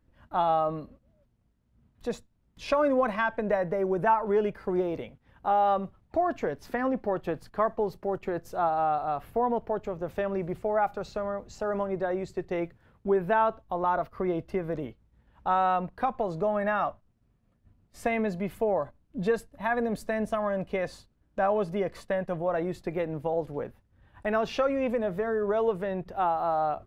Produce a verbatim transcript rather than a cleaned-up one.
Um, just showing what happened that day without really creating. Um, portraits, family portraits, couples portraits, uh, a formal portrait of the family before after ceremony that I used to take without a lot of creativity. Um, couples going out, same as before, just having them stand somewhere and kiss. That was the extent of what I used to get involved with. And I'll show you even a very relevant uh,